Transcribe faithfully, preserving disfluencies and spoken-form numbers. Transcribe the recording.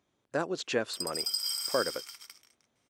That was Jeff's money, part of it.